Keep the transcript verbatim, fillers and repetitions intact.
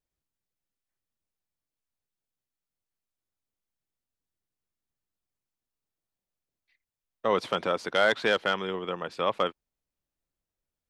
Oh, it's fantastic. I actually have family over there myself. I've